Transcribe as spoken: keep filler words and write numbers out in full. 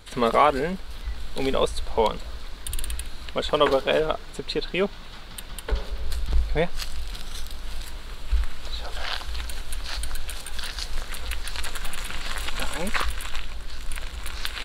Jetzt mal radeln, um ihn auszupowern. Mal schauen, ob er akzeptiert, Rio. Komm her. Schau mal. Da Angst.